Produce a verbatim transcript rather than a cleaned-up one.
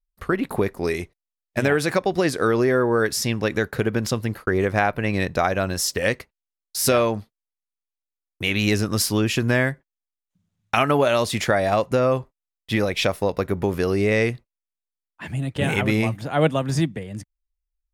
pretty quickly. And yeah. there was a couple plays earlier where it seemed like there could have been something creative happening and it died on his stick. So maybe he isn't the solution there. I don't know what else you try out, though. Do you like shuffle up like a Beauvillier? I mean, again, maybe. I would love to, I would love to see Baines